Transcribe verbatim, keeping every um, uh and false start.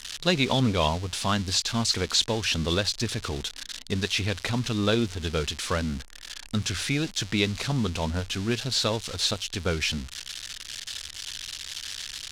Lady Ongar would find this task of expulsion the less difficult, in that she had come to loathe her devoted friend, and to feel it to be incumbent on her to rid herself of such devotion.